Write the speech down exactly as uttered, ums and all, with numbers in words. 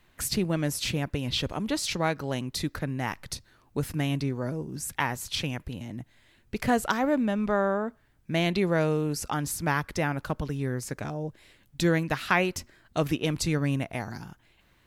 N X T Women's Championship, I'm just struggling to connect with Mandy Rose as champion, because I remember Mandy Rose on SmackDown a couple of years ago during the height of the Empty Arena era.